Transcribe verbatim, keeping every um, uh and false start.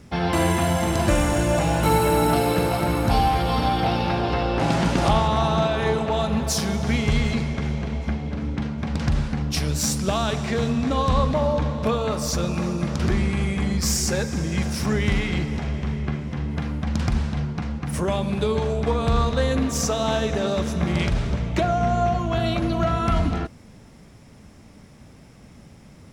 I want to be just like a normal person. Please set me free from the world inside of me, going round.